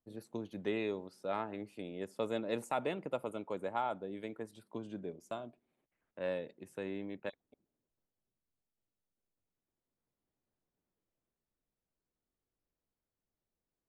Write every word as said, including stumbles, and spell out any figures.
discurso de Deus, ah, enfim, eles fazendo, eles sabendo que tá fazendo coisa errada e vem com esse discurso de Deus, sabe? É, isso aí me pega.